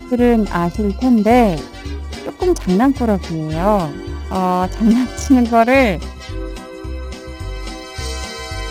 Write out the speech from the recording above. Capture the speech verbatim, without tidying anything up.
실은 아실 텐데 쪼끔 장난꾸러기예요. 어 장난치는 거를